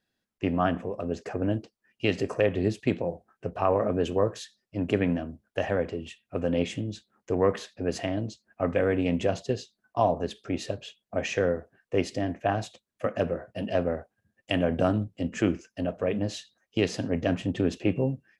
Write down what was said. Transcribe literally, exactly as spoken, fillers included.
Be mindful of his covenant. He has declared to his people the power of his works in giving them the heritage of the nations. The works of his hands are verity and justice. All his precepts are sure. They stand fast forever and ever and are done in truth and uprightness. He has sent redemption to his people.